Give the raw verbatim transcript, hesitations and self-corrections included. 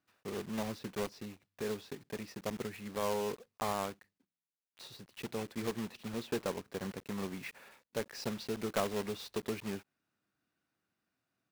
mnoho situací, kterou si, který si tam prožíval, a co se týče toho tvýho vnitřního světa, o kterém taky mluvíš, tak jsem se dokázal dost totožnit.